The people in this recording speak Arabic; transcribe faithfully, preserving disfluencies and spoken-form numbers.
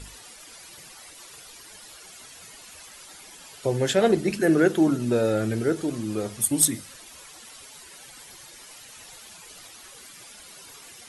طب مش انا مديك نمرته ال- نمرته الخصوصي؟